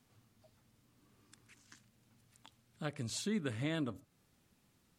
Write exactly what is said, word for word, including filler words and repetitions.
I can see the hand of